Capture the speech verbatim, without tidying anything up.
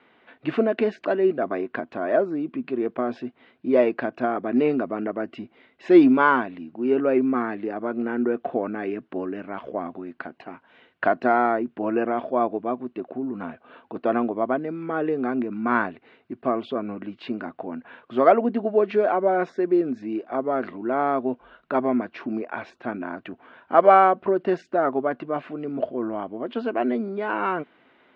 Ngifuna ke siqale indaba yeQatar. Yazi ibhigiri yephasi iya eQatar banengi abantu abathi seyimali kuyelwa imali abakunanto ekhona yebhola eragwako eQatar. Qatar ibhola eragwako bakude khulu nayo kodwa ngoba banemali engangemali iphaliswano lichinga khona. Kuzwakala ukuthi kubotshwe abasebenzi abadlulako kaba machumi asithandathu aba protestako bathi bafuna imiholo wabo batsho sebanenyanga